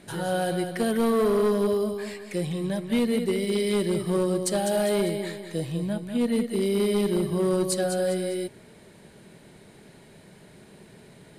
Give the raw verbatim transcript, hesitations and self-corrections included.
इंतजार करो कहीं ना फिर देर हो जाए, कहीं ना फिर देर हो जाए।